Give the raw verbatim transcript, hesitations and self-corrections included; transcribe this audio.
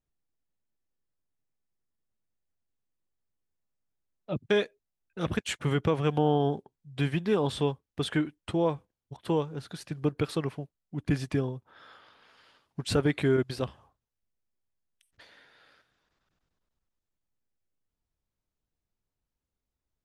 Après, après, tu pouvais pas vraiment deviner en soi. Parce que toi, pour toi, est-ce que c'était une bonne personne au fond? Ou t'hésitais en... Ou tu savais que bizarre?